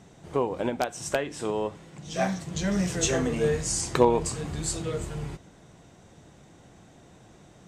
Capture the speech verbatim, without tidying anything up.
Cool. And then back to States or? Back to Germany for a Germany. couple of days. Cool. To Dusseldorf and